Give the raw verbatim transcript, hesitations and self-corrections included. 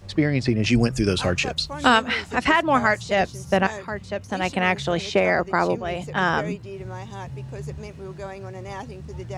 experiencing as you went through those hardships? Um, I've had more hardships than I, hardships than I can actually share, probably. Um,